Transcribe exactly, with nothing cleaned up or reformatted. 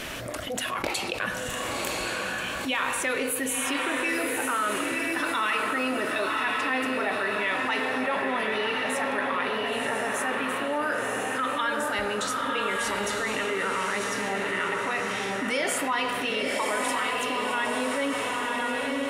and talk to you. Yeah, so it's the Supergoop um, eye cream with oat peptides, whatever, you know, like you don't really need a separate eye cream, as I've said before. Uh, honestly, I mean, just putting your sunscreen under your eyes is more than adequate. This, like the Color Science one that I'm using,